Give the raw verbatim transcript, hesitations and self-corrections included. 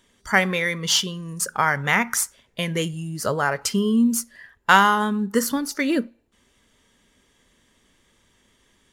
primary machines are Macs and they use a lot of Teams, um, this one's for you.